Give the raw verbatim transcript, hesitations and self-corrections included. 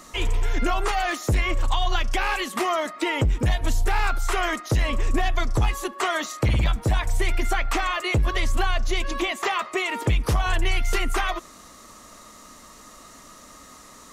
No mercy, all I got is working. Never stop searching, never quite so thirsty. I'm toxic and psychotic, with this logic, you can't stop it. It's been chronic since I was